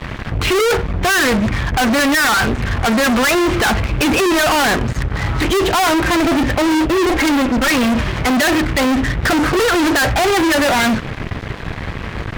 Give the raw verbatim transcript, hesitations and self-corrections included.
Two-thirds of their neurons, of their brain stuff, is in their arms. So each arm kind of has its own independent brain and does its things completely without any of the other arms